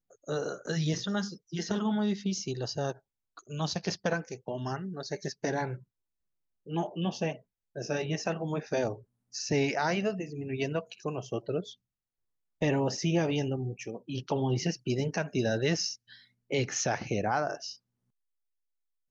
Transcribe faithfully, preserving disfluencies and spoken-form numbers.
Eh, y es una, y es algo muy difícil, o sea, no sé qué esperan que coman, no sé qué esperan, no, no sé, o sea, y es algo muy feo. Se ha ido disminuyendo aquí con nosotros, pero sigue habiendo mucho, y como dices, piden cantidades exageradas.